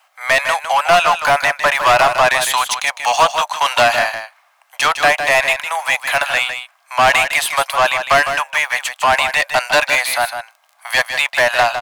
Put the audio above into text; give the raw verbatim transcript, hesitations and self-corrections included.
ਮੈਨੂੰ ਉਹਨਾਂ ਲੋਕਾਂ ਦੇ ਪਰਿਵਾਰਾਂ ਬਾਰੇ ਸੋਚ ਕੇ ਬਹੁਤ ਦੁੱਖ ਹੁੰਦਾ ਹੈ ਜੋ ਟਾਈਟੈਨਿਕ ਨੂੰ ਵੇਖਣ ਲਈ ਮਾੜੀ ਕਿਸਮਤ ਵਾਲੀ ਪਣਡੁੱਬੀ ਵਿੱਚ ਪਾਣੀ ਦੇ ਅੰਦਰ ਗਏ ਸਨ। ਵਿਅਕਤੀ ਪਹਿਲਾ